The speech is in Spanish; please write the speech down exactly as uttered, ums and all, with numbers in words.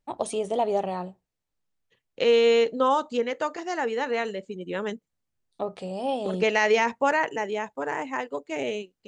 ¿no? O si es de la vida real. Eh, no, tiene toques de la vida real, definitivamente. Ok. Porque la diáspora, la diáspora es algo que,